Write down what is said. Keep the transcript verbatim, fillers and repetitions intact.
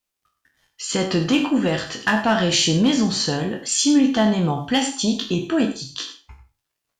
Cette découverte apparaît chez Maison Seul simultanément plastique et poétique.